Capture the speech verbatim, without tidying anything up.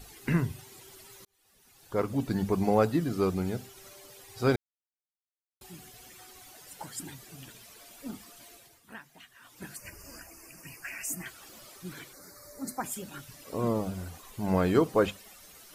Каргу-то не подмолодили заодно, нет? Смотри. Вкусно. Правда, просто прекрасно. Спасибо. А, мое почти.